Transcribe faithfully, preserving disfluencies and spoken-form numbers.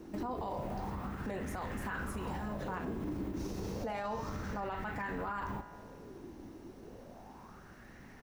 เข้าออกหนึ่ง สอง สาม สี่ ห้าครั้งแล้วเรารับประกันว่า